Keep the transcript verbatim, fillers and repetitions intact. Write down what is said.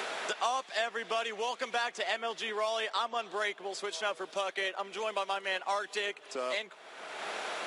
Up, everybody. Welcome back to M L G Raleigh. I'm Unbreakable, switching out for Puckett. I'm joined by my man Arctic. What's up? And